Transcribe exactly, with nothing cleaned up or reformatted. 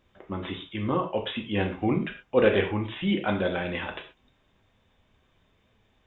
man sich immer, ob sie ihren Hund oder der Hund sie an der Leine hat.